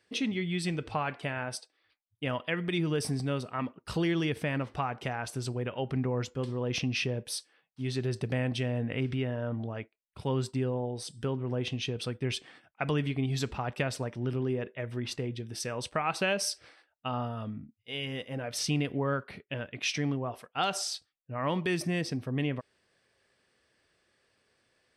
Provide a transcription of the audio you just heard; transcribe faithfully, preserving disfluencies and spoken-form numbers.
mentioned you're using the podcast. You know, everybody who listens knows I'm clearly a fan of podcasts as a way to open doors, build relationships, use it as demand gen, A B M, like close deals, build relationships. Like there's, I believe you can use a podcast like literally at every stage of the sales process. Um, and, and I've seen it work uh, extremely well for us in our own business and for many of our